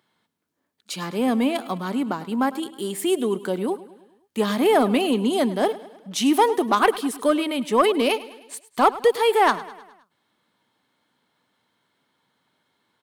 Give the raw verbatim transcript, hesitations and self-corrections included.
જ્યારે અમે અમારી બારીમાંથી એસી દૂર કર્યું ત્યારે અમે એની અંદર જીવંત બાળ ખિસકોલીને જોઈને સ્તબ્ધ થઈ ગયા.